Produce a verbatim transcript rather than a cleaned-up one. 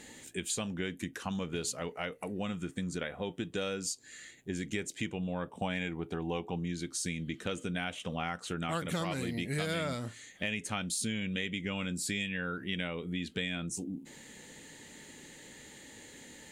if some good could come of this, I, I, one of the things that I hope it does is it gets people more acquainted with their local music scene, because the national acts are not going to probably be coming yeah. anytime soon. Maybe going and seeing your, you know, these bands